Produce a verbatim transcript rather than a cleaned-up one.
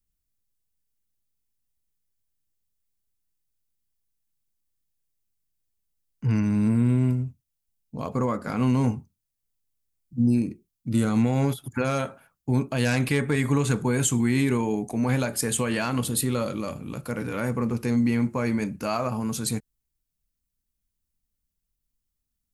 Mm, guau, pero bacano, ¿no? Y, digamos, o sea, un- allá en qué vehículo se puede subir o cómo es el acceso allá. No sé si la- la- las carreteras de pronto estén bien pavimentadas o no sé si...